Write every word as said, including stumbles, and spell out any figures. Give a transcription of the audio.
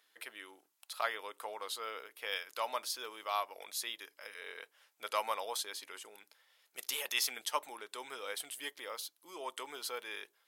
så kan vi jo trække et rødt kort, og så kan dommerne, der sidder ude i varevognen, se det, øh, når dommeren overser situationen. Men det her, det er simpelthen topmål af dumhed, og jeg synes virkelig også, udover dumhed, så er det